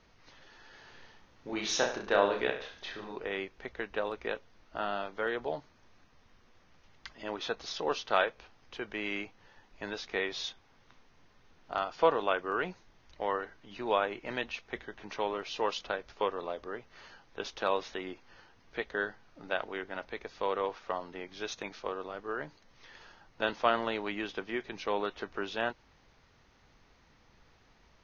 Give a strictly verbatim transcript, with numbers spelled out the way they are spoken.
We set the delegate to a picker delegate uh, variable, and we set the source type to be, in this case, uh, photo library, or U I image picker controller source type photo library. This tells the picker that we're going to pick a photo from the existing photo library. Then finally we used a view controller to present